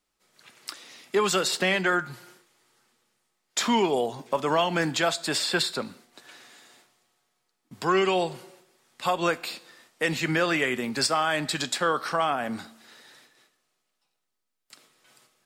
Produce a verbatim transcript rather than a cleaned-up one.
It was a standard tool of the Roman justice system. Brutal, public, and humiliating, designed to deter crime.